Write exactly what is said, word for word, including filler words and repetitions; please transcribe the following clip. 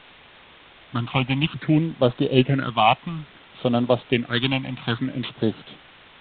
Man sollte nicht tun, was die Eltern erwarten, sondern was den eigenen Interessen entspricht.